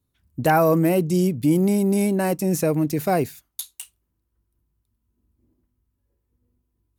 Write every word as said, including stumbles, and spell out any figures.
Dahomey di Benin ní nineteen seventy-five.